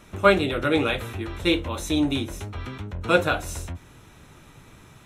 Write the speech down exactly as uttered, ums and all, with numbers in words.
point in your driving life you've played or seen these. Bertas.